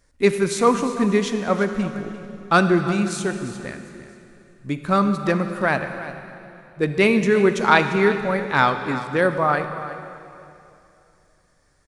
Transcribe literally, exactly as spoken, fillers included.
If the social condition of a people, under these circumstances, becomes democratic, the danger which I here point out is thereby